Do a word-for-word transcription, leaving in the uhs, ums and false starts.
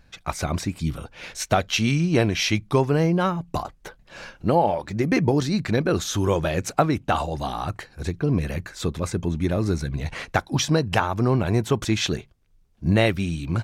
A sám si kývl. Stačí jen šikovnej nápad. No, kdyby Bořík nebyl surovec a vytahovák, řekl Mirek, sotva se pozbíral ze země, tak už jsme dávno na něco přišli. Nevím,